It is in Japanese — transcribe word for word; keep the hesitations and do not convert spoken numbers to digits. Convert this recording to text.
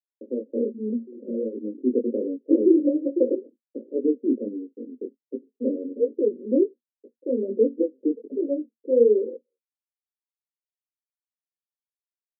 そうそう、聞いたことあるんですけど、激しい感じですよね。そうなんです。そうなんです。